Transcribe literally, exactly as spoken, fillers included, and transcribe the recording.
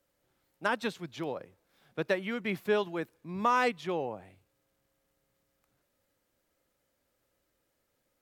Not just with joy, but that you would be filled with my joy.